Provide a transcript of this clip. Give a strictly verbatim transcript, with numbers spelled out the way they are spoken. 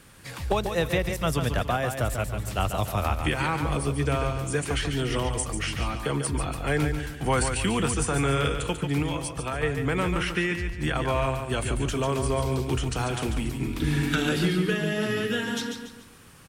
Und äh, wer diesmal so mit dabei ist, das hat uns Lars auch verraten. Wir haben also wieder sehr verschiedene Genres am Start. Wir haben zum einen Voice Q, das ist eine Truppe, die nur aus drei Männern besteht, die aber ja für gute Laune sorgen und gute Unterhaltung bieten. Are you ready?